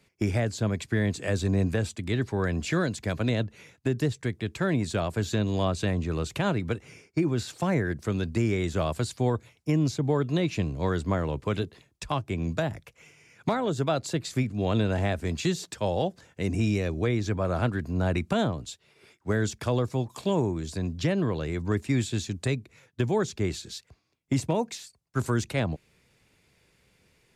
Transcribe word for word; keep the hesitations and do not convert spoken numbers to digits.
He had some experience as an investigator for an insurance company at the district attorney's office in Los Angeles County, but he was fired from the D A's office for insubordination, or as Marlo put it, talking back. Marlo's about six feet one and a half inches tall, and he uh, weighs about one hundred ninety pounds. Wears colorful clothes and generally refuses to take divorce cases. He smokes, prefers Camel.